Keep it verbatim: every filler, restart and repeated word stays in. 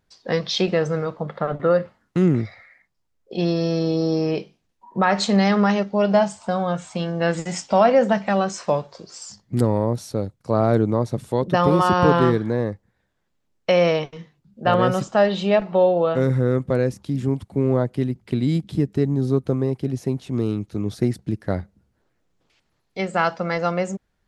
antigas no meu computador Hum, e bate, né, uma recordação assim das histórias daquelas fotos. nossa, claro, nossa, a foto Dá tem esse poder, uma, né? é, dá uma Parece, nostalgia boa. aham, parece que junto com aquele clique eternizou também aquele sentimento, não sei explicar. Exato, mas ao mesmo